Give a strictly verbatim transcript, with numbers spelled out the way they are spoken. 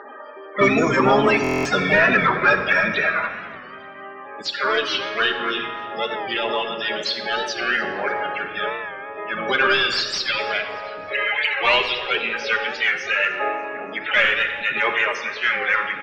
We knew him only as the man in the red bandana. His courage, bravery, whether we all know the name is humanitarian award after him. And the winner is Scott Reynolds. Wells was put in a circumstance that we pray that, that nobody else in this room would ever be